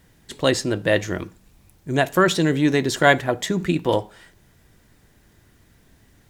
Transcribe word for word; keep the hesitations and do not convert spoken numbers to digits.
takes place in the bedroom. In that first interview, they described how two people